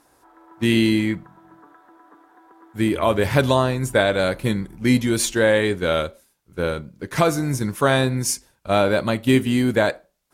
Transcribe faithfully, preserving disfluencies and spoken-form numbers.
the the all the headlines that uh, can lead you astray, the the the cousins and friends uh, that might give you that